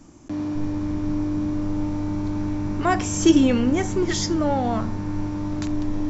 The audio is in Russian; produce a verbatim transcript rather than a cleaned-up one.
максим, мне смешно